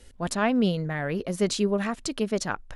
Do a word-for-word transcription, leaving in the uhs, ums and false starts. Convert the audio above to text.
What I mean, Mary, is that you will have to give it up.